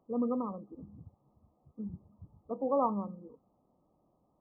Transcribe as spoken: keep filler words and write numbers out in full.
แล้วมึงก็มาวันจริงแล้วกูก็รองานอยู่